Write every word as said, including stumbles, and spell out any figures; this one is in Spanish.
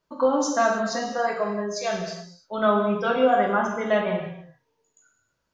Consta de un centro de convenciones, un auditorio además de la arena.